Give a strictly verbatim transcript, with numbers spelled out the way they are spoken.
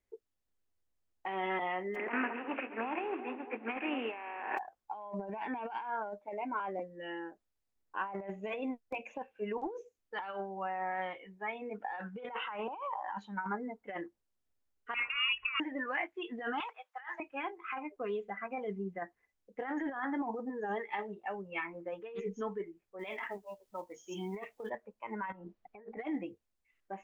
آه لما بيجي في دماغي بيجي في دماغي اه آه، بدأنا بقى كلام على ال على ازاي نكسب فلوس، او آه، ازاي نبقى بلا حياة عشان عملنا ترند. الترند دلوقتي، زمان الترند كان حاجة كويسة، حاجة لذيذة. الترند زمان ده موجود من زمان قوي قوي، يعني زي جائزة نوبل، فلان أخد جائزة نوبل، الناس كلها بتتكلم عليه، كان ترندي. بس